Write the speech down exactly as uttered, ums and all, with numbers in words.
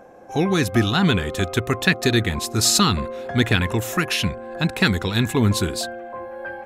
Always be laminated to protect it against the sun, mechanical friction and chemical influences.